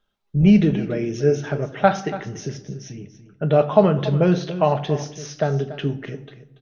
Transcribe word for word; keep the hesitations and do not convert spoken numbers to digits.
Kneaded erasers have a plastic consistency and are common to most artists' standard toolkit.